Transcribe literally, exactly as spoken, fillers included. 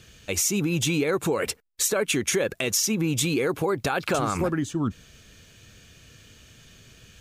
By C B G Airport. Start your trip at C B G airport dot com. Celebrities who were